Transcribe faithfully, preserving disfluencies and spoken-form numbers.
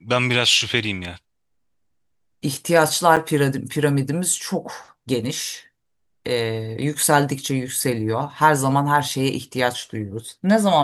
Ben biraz şüpheliyim ya. İhtiyaçlar piramidi- piramidimiz çok geniş. Ee, yükseldikçe yükseliyor. Her zaman her şeye ihtiyaç duyuyoruz. Ne zaman